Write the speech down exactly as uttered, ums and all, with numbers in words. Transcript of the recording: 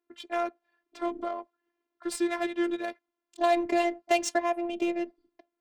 reaching out, Topo. Christina, how you doing today? I'm good. Thanks for having me, David.